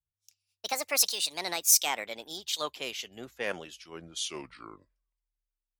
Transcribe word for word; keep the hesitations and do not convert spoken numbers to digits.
Because of persecution, Mennonites scattered, and in each location new families joined the sojourn.